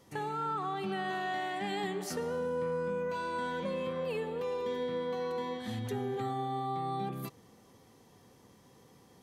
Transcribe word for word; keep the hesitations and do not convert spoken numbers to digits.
Thailand surrounding you. Do not